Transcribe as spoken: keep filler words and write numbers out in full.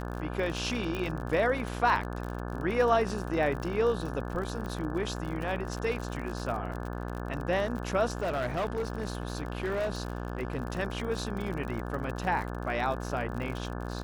because she, in very fact, realizes the ideals of the persons who wish the United States to disarm, and then trust that our helplessness will secure us a contemptuous immunity from attack by outside nations.